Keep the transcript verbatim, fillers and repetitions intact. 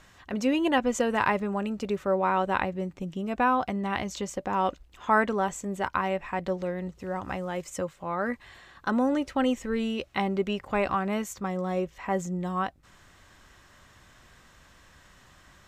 I'm doing an episode that I've been wanting to do for a while that I've been thinking about, and that is just about hard lessons that I have had to learn throughout my life so far. I'm only twenty-three, and to be quite honest, my life has not